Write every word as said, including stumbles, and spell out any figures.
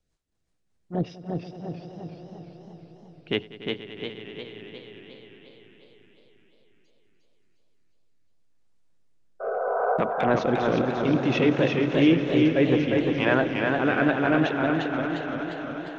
طب انا اسالك سؤال، انت شايفه شايفه ايه الفايده فيه؟ يعني انا يعني انا انا انا انا مش انا مش